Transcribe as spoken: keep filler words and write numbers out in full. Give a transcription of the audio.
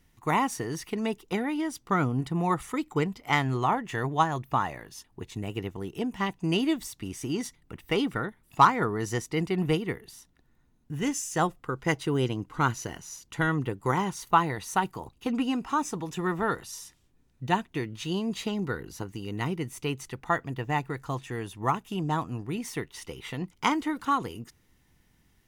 Grasses can make areas prone to more frequent and larger wildfires, which negatively impact native species but favor fire-resistant invaders. This self-perpetuating process, termed a grass fire cycle, can be impossible to reverse. Doctor Gene Chambers of the United States Department of Agriculture's Rocky Mountain Research Station and her colleagues